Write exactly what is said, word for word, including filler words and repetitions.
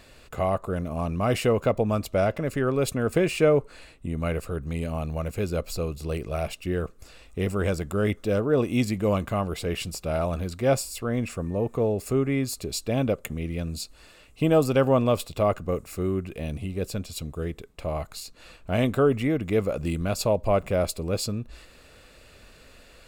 Cochran on my show a couple months back, and if you're a listener of his show, you might have heard me on one of his episodes late last year. Avery has a great, uh, really easygoing conversation style, and his guests range from local foodies to stand-up comedians. He knows that everyone loves to talk about food, and he gets into some great talks. I encourage you to give the Mess Hall podcast a listen.